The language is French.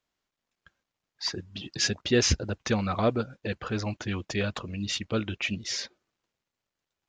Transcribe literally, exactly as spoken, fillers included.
Cette pièce adaptée en arabe est présentée au théâtre municipal de Tunis.